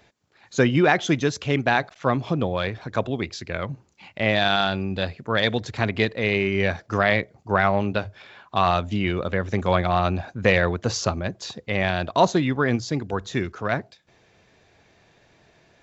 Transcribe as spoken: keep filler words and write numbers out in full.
So you actually just came back from Hanoi a couple of weeks ago, and were able to kind of get a gra- ground uh, view of everything going on there with the summit. And also you were in Singapore too, correct?